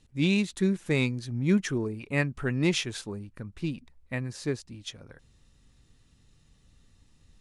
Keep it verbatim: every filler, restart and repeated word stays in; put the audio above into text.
These two things mutually and perniciously compete and assist each other.